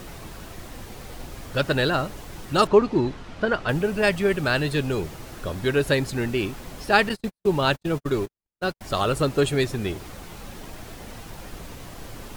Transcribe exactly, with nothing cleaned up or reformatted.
గత నెల నా కొడుకు తన అండర్ గ్రాడ్యుయేట్ మేనేజర్ను కంప్యూటర్ సైన్స్ నుండి స్టాటిస్టిక్స్కు మార్చినప్పుడు నాకు చాలా సంతోషమేసింది.